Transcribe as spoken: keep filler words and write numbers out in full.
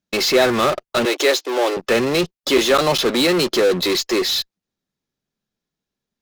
iniciar-me en aquest món tècnic que jo no sabia ni que existís.